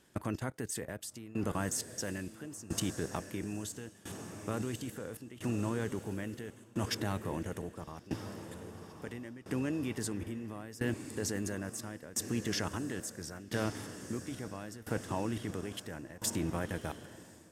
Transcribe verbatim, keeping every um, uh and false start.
Kontakte zu Epstein bereits seinen Prinzentitel abgeben musste, war durch die Veröffentlichung neuer Dokumente noch stärker unter Druck geraten. Bei den Ermittlungen geht es um Hinweise, dass er in seiner Zeit als britischer Handelsgesandter möglicherweise vertrauliche Berichte an Epstein weitergab.